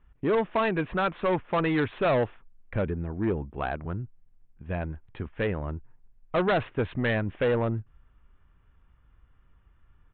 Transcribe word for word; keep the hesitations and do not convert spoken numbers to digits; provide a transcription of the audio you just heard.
"You'll find it's not so funny yourself," cut in the real Gladwin. Then, to Phelan, "Arrest this man, Phelan."